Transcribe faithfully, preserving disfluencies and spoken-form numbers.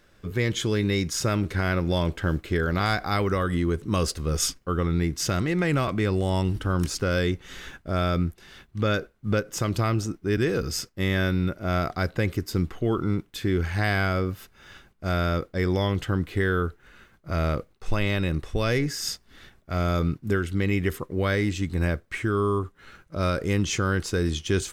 eventually need some kind of long-term care. And I, I would argue with most of us are going to need some. It may not be a long-term stay, um, but but sometimes it is. And uh, I think it's important to have uh, a long-term care uh, plan in place. Um, there's many different ways. You can have pure uh, insurance that is just